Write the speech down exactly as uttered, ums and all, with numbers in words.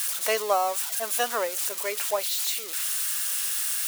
They love and venerate the great white chief.